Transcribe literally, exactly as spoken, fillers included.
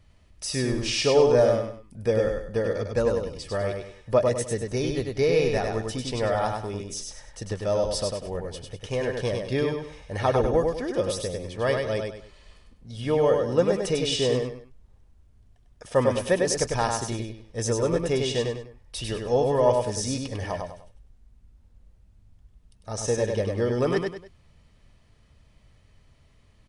to show them their their abilities, right? But it's the day-to-day that we're teaching our athletes to develop self-awareness, what they can or can't do, and how to work through those things, right? Like your limitation from a fitness capacity is a limitation to your overall physique and health. I'll say that again. Your limit